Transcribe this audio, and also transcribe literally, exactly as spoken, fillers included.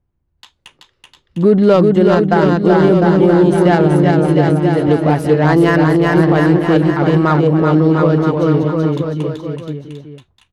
Goodluck Jonathan onye bụ onyeisiala Naịjirịa lekwasịrị anya na nkwalite agụmakwụkwọ n'oge ọchịchị ya.